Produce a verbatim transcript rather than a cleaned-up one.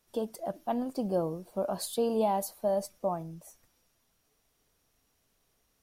kicked a penalty goal for Australia's first points.